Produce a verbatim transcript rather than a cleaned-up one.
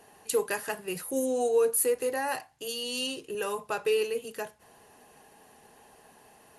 hecho cajas de jugo, etcétera, y los papeles y cartones